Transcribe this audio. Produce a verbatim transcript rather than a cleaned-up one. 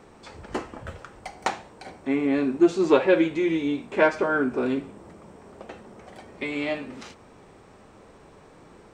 And this is a heavy duty cast iron thing. And